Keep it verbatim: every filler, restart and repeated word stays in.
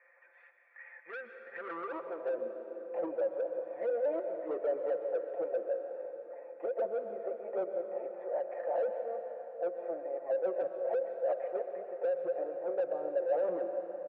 Wir leben im Kindersatz. Wie leben wir denn jetzt im Kindersatz? Geht darum, diese Identität zu ergreifen und zu leben. Und unser Textabschnitt bietet dafür einen wunderbaren Rahmen.